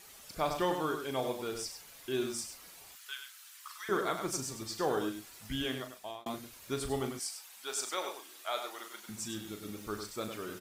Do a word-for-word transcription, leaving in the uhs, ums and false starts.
Passed over in all of this is a clear emphasis of the story being on this woman's disability, as it would have been conceived of in the first century.